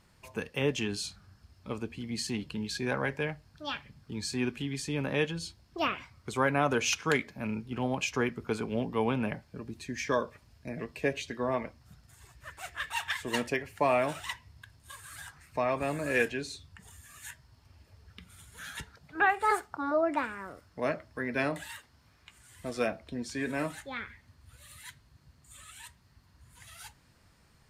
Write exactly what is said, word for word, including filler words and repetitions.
the edges of the P V C. Can you see that right there? Yeah. You can see the P V C on the edges? Yeah. Because right now they're straight, and you don't want straight because it won't go in there. It'll be too sharp, and it'll catch the grommet. So we're going to take a file, file down the edges. Bring it more down. What? Bring it down? How's that? Can you see it now? Yeah.